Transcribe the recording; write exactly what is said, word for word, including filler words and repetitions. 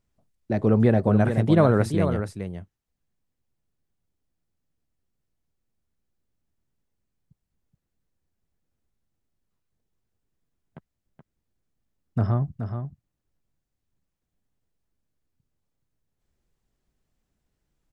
La colombiana con la colombiana argentina con o la la argentina o la brasileña. brasileña. Ajá. Ajá.